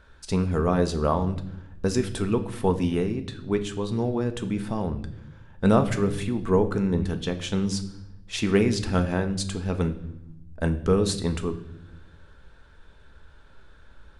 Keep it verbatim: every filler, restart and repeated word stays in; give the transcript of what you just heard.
casting her eyes around, as if to look for the aid which was nowhere to be found, and after a few broken interjections, she raised her hands to heaven and burst into a